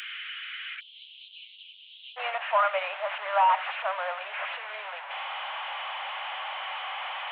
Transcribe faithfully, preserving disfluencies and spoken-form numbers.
Uniformity has relaxed from release to release.